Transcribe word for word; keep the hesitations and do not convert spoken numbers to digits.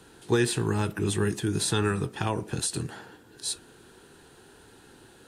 Placer rod goes right through the center of the power piston.